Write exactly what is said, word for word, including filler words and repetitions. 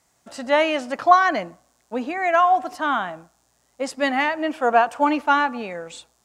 today is declining. We hear it all the time. It's been happening for about twenty-five years.